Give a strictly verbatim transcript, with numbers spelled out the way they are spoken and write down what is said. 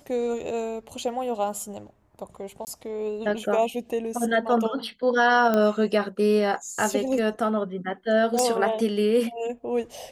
que euh, prochainement il y aura un cinéma. Donc euh, je pense que je vais D'accord. ajouter le En cinéma attendant, dans... tu pourras euh, regarder euh, sur avec le... euh, ton ordinateur ou Ouais, sur la ouais, télé. ouais, oui.